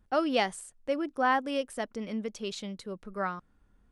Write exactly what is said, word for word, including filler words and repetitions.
Oh yes, they would gladly accept an invitation to a pogrom.